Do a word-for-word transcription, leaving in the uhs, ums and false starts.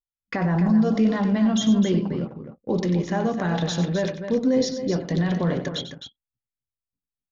Cada mundo tiene al menos un vehículo, utilizado para resolver puzzles y obtener boletos.